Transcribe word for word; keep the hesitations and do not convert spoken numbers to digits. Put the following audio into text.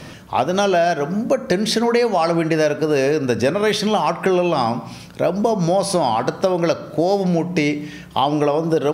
அதனால் ரொம்ப டென்ஷனோடே வாழ வேண்டியதாக இருக்குது. இந்த ஜெனரேஷனில் ஆட்கள் எல்லாம் ரொம்ப மோசம். அடுத்தவங்களை கோபம் மூட்டி அவங்கள வந்து